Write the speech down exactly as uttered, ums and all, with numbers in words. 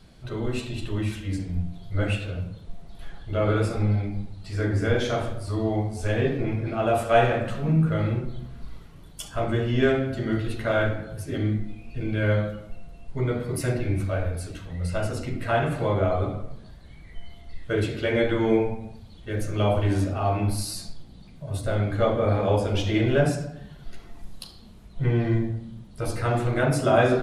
durch dich durchfließen möchte. Und da wir das in dieser Gesellschaft so selten in aller Freiheit tun können, haben wir hier die Möglichkeit, es eben in der hundertprozentigen Freiheit zu tun. Das heißt, es gibt keine Vorgabe, welche Klänge du jetzt im Laufe dieses Abends aus deinem Körper heraus entstehen lässt. Das kann von ganz leise